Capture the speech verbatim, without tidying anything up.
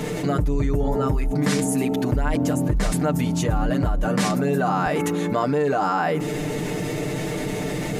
Na do you wanna with me sleep tonight? Ciasny czas na bicie, ale nadal mamy light, mamy light.